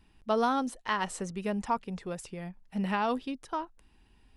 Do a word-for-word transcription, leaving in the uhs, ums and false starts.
Balaam's ass has begun talking to us here. And how he talked?